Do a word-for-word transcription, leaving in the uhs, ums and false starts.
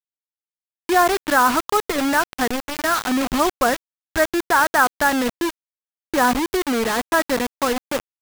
જ્યારે ગ્રાહકો તેમના ખરીદીના અનુભવ પર પ્રતિસાદ આપતા નથી ત્યારે તે નિરાશાજનક હોય છે.